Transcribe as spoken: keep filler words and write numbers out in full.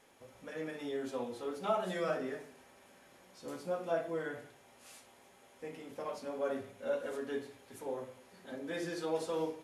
many, many years old. So it's not a new idea. So it's not like we're thinking thoughts nobody uh, ever did before. And this is also